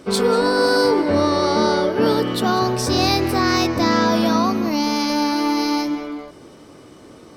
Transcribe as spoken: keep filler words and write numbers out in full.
主我如从现在到永远。